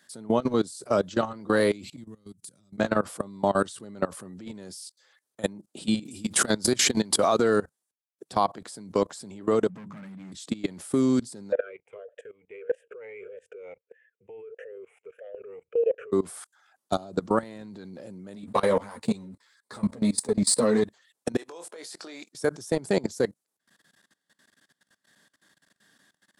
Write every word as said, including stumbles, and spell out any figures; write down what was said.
And one was uh, John Gray. He wrote uh, Men Are From Mars, Women Are From Venus. And he, he transitioned into other topics and books. And he wrote a book on A D H D and foods. And then I talked to David Spray, who's the Bulletproof, the founder of Bulletproof, uh, the brand, and, and many biohacking companies that he started. And they both basically said the same thing. It's like,